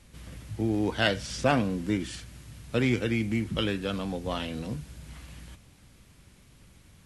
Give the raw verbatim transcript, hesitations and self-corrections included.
who has sung this Hari Hari Bifale Janama Vainu.